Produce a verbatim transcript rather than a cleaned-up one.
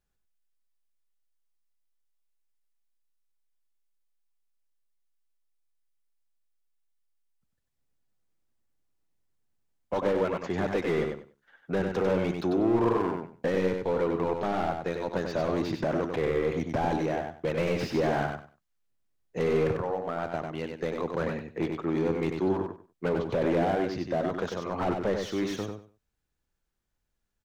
Ok, bueno, fíjate que dentro de mi tour eh, por Europa tengo pensado visitar lo que es Italia, Venecia, eh, Roma, también tengo pues incluido en mi tour. Me gustaría visitar lo que son los Alpes suizos